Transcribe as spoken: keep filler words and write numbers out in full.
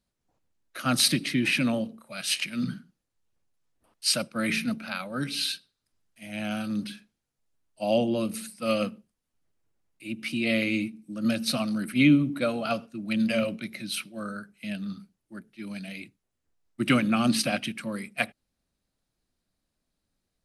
constitutional question, separation of powers, and all of the A P A limits on review go out the window because we're in, we're doing a, we're doing non-statutory